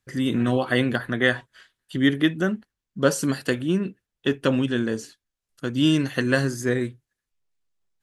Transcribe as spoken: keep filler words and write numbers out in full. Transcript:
لي ان هو هينجح نجاح كبير جدا، بس محتاجين التمويل اللازم. فدي نحلها ازاي؟